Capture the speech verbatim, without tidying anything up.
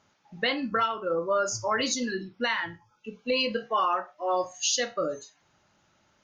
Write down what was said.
Ben Browder was originally planned to play the part of Shepherd.